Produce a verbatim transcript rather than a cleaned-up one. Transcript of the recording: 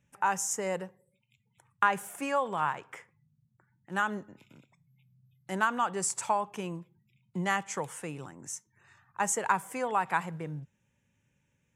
I said, I feel like, and I'm, and I'm not just talking natural feelings. I said, I feel like I have been